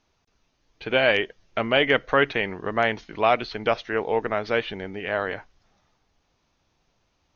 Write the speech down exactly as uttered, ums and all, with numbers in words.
Today, Omega Protein remains the largest industrial organization in the area.